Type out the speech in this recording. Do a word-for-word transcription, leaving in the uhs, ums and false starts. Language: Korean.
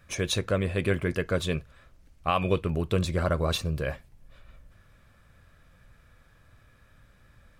죄책감이 해결될 때까진 아무것도 못 던지게 하라고 하시는데